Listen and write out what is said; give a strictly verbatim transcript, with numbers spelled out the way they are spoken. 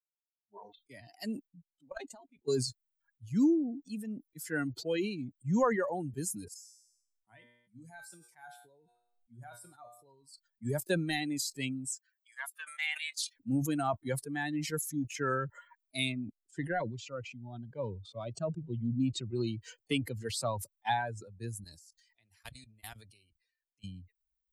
world. Yeah, and what I tell people is, you, even if you're an employee, you are your own business, right? You have some cash flow, you have some outflows, you have to manage things, you have to manage moving up, you have to manage your future, and figure out which direction you want to go. So I tell people you need to really think of yourself as a business, and how do you navigate the